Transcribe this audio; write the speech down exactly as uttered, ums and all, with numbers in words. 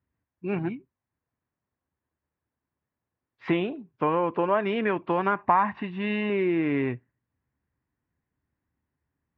Uhum. Sim, tô, tô no anime, eu tô na parte de.